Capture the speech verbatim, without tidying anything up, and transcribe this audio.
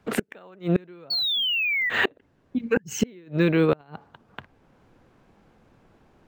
顔に塗るわ。いぶし油塗るわ。